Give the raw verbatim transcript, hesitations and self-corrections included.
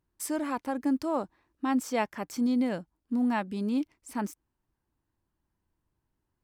सोर हाथारगोनथ मानसिया खाथिनिनो मुङा बिनि सानस